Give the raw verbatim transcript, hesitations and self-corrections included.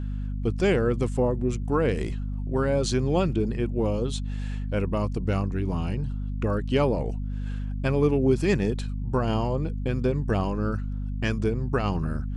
But there the fog was gray, whereas in London it was, at about the boundary line, dark yellow, and a little within it, brown, and then browner, and then browner,